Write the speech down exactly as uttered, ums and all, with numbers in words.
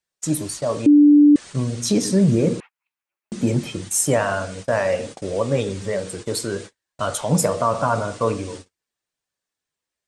技术效益，嗯，其实也一点挺像在国内这样子，就是啊、呃、从小到大呢都有